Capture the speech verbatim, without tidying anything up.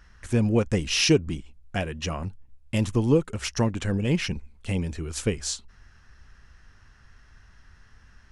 them what they should be," added John, and the look of strong determination came into his face.